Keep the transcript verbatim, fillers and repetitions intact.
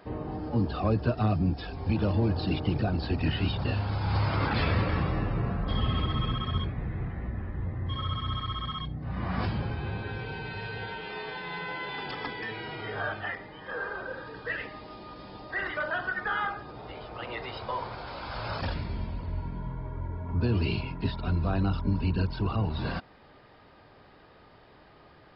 Und heute Abend wiederholt sich die ganze Geschichte. Billy ist an Weihnachten wieder zu Hause.